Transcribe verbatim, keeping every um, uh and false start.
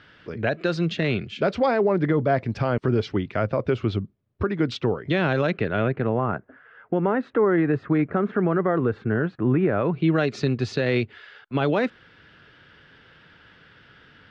That doesn't change. That's why I wanted to go back in time for this week. I thought this was a pretty good story. Yeah, I like it. I like it a lot. Well, my story this week comes from one of our listeners, Leo. He writes in to say, my wife